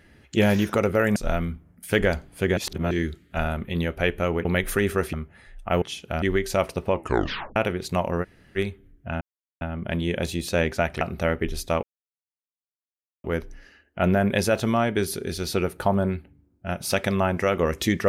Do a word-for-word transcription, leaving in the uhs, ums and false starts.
Yeah, and you've got a very nice um, figure figure um, in your paper, which will make free for a few. I watch uh, a few weeks after the podcast. Out if it's not already free, um, and you, as you say, exactly Latin therapy to start with, and then ezetimibe is is a sort of common uh, second line drug or a two drug.